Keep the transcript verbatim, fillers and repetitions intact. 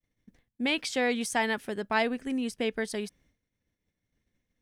Make sure you sign up for the bi-weekly newspaper so you